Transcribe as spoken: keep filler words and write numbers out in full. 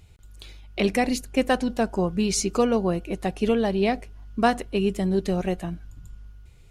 Elkarrizketatutako bi psikologoek eta kirolariak bat egiten dute horretan.